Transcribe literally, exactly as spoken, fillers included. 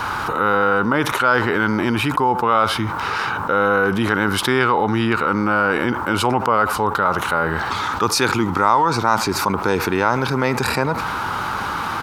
uh, mee te krijgen in een energiecoöperatie uh, die gaan investeren om hier een, uh, een zonnepark voor elkaar te krijgen. Dat zegt Luc Brouwers, raadslid van de PvdA in de gemeente Gennep.